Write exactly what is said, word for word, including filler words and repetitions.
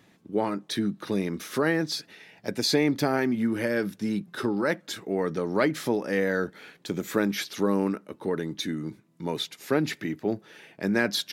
want to claim France. At the same time, you have the correct or the rightful heir to the French throne, according to most French people, and that's